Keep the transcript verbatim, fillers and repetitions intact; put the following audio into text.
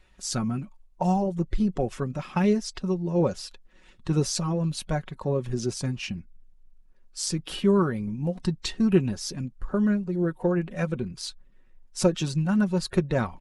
summon all the people from the highest to the lowest to the solemn spectacle of his ascension, securing multitudinous and permanently recorded evidence, such as none of us could doubt,